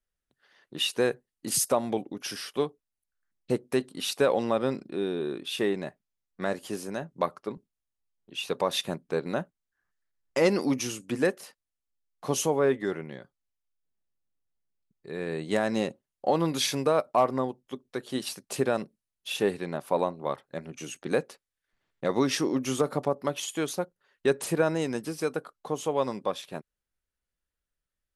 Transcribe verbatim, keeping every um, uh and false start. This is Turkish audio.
İşte İstanbul uçuşlu. Tek tek işte onların e, şeyine, merkezine baktım. İşte başkentlerine. En ucuz bilet Kosova'ya görünüyor. E, yani onun dışında Arnavutluk'taki işte Tiran şehrine falan var en ucuz bilet. Ya bu işi ucuza kapatmak istiyorsak ya Tiran'a ineceğiz ya da Kosova'nın başkenti.